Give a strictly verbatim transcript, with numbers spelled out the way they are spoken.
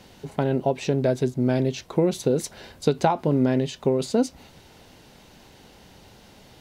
find an option that is manage courses. So tap on manage courses.